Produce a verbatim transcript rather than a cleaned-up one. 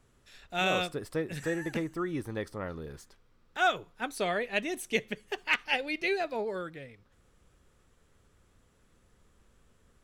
Uh, no, St- State of Decay three is the next on our list. Oh, I'm sorry. I did skip it. We do have a horror game.